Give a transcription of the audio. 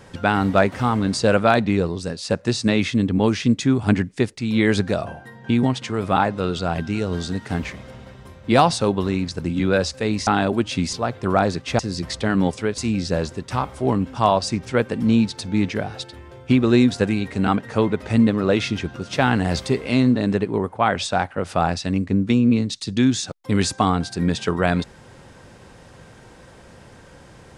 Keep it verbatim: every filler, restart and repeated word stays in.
Bound by a common set of ideals that set this nation into motion two hundred fifty years ago, he wants to revive those ideals in the country. He also believes that the U S faces which he's like the rise of China's external threat sees as the top foreign policy threat that needs to be addressed. He believes that the economic codependent relationship with China has to end and that it will require sacrifice and inconvenience to do so. In response to Mister Ram's